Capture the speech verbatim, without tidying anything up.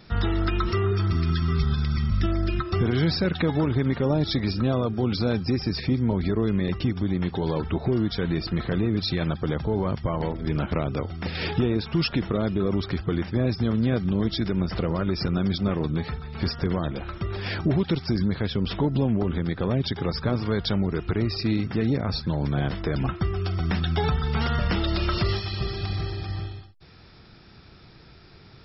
Режиссерка Ольга Миколайчик зняла больш за дзесяць фільмаў, героямі якіх былі Мікола Аўтуховіч, Алесь Михалевич, Яна Полякова, Павел Виноградов. Яе стужкі пра беларускіх палітвязняў неаднойчы дэманстраваліся на міжнародных фестывалях. У гутарцы з Міхасём Скоблам Ольга Миколайчик расказвае, чаму рэпрэсіі яе асноўная тэма.